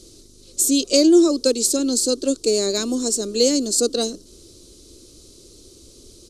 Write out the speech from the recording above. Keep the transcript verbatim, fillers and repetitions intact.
Sí, Él nos autorizó a nosotros que hagamos asamblea y nosotras